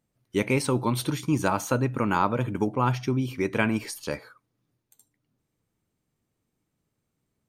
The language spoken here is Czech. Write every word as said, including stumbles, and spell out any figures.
Jaké jsou konstrukční zásady pro návrh dvouplášťových větraných střech?